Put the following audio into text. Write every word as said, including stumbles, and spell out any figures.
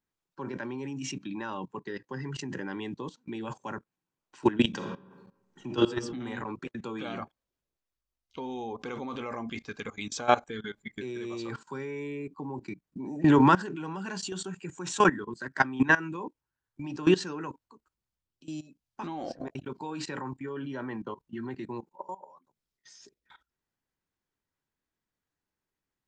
porque también era indisciplinado, porque después de mis entrenamientos me iba a jugar fulbito. Entonces me Mm, rompí el tobillo. claro. Uh, pero ¿cómo te lo rompiste? ¿Te lo guinzaste? ¿Qué, qué- qué te Eh, pasó? fue como que lo más, lo más gracioso es que fue solo, o sea, caminando, mi tobillo se dobló y ¡pa! Se me No. dislocó y se rompió el ligamento. Y yo me quedé como, oh, no puede ser.